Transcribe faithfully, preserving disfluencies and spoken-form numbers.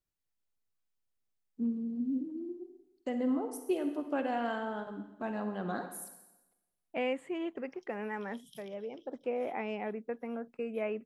Mm, ¿Tenemos tiempo para, para una más? Eh, sí, yo creo que con una más estaría bien porque eh, ahorita tengo que ya ir